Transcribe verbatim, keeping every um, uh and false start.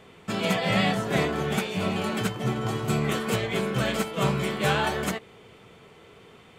¿Quieres de mí? Que estoy dispuesto a humillarme.